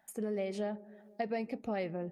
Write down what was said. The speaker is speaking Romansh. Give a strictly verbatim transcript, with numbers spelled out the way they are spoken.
dalla lescha ei bein capeivel.